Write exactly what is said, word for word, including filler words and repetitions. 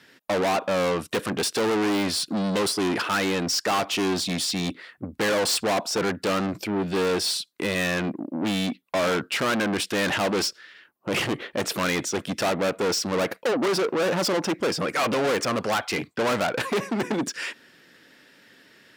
a lot of different distilleries, mostly high-end scotches. You see barrel swaps that are done through this, and we are trying to understand how this, like, it's funny, it's like you talk about this and we're like, oh, where's it, where, how's it all take place? I'm like, oh, don't worry, it's on the blockchain, don't worry about it. And then it's